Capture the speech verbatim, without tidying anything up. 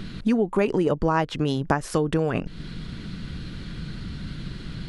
You will greatly oblige me by so doing.